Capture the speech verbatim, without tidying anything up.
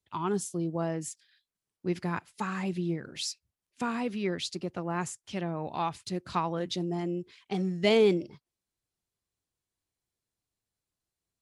honestly was, we've got five years, five years to get the last kiddo off to college. And then, and then